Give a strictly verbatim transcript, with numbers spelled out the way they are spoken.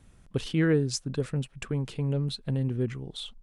But here is the difference between kingdoms and individuals.